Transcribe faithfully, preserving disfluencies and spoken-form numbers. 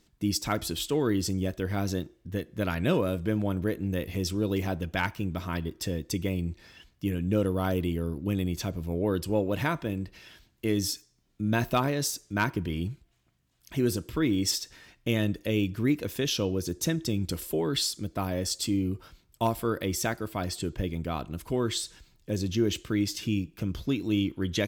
these types of stories, and yet there hasn't, that that I know of, been one written that has really had the backing behind it to to gain, you know, notoriety or win any type of awards. Well, what happened is Matthias Maccabee, he was a priest, and a Greek official was attempting to force Matthias to offer a sacrifice to a pagan god. And of course, as a Jewish priest, he completely rejected